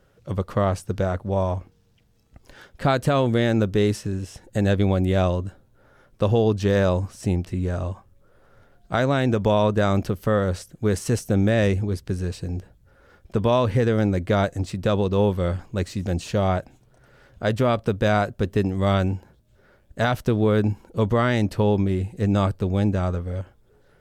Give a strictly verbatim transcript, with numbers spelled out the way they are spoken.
of across the back wall. Cartel ran the bases and everyone yelled. The whole jail seemed to yell. I lined the ball down to first where Sister May was positioned. The ball hit her in the gut and she doubled over like she'd been shot. I dropped the bat but didn't run. Afterward, O'Brien told me it knocked the wind out of her.